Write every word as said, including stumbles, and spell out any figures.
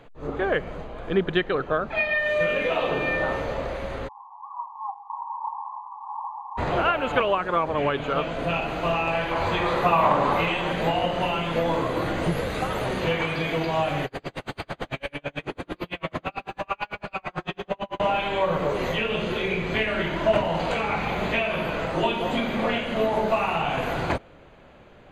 Okay. Any particular car? I'm just going to lock it off on a white shot. Top five, six cars in qualifying order. Taking a single line here.